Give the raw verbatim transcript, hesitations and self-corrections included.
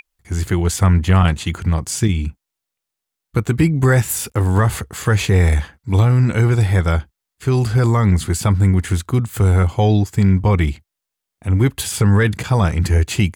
as if it was some giant she could not see. But the big breaths of rough, fresh air, blown over the heather, filled her lungs with something which was good for her whole thin body, and whipped some red colour into her cheeks